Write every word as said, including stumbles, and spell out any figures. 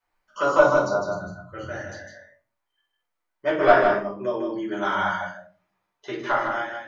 ค่อยๆสับๆๆค่อยๆไม่เป็นไรครับเราเรามีเวลาเทคไทม์ได้